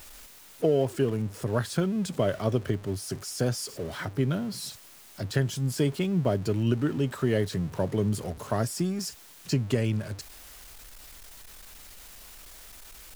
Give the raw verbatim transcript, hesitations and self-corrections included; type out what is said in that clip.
or feeling threatened by other people's success or happiness, attention seeking by deliberately creating problems or crises to gain attention.